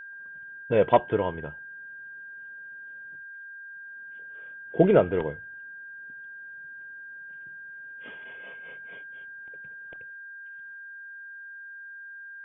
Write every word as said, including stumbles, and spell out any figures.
네, 밥 들어갑니다. 고기는 안 들어가요.